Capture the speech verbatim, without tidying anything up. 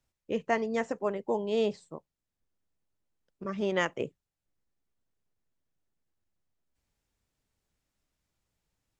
esta niña se pone con eso. Imagínate.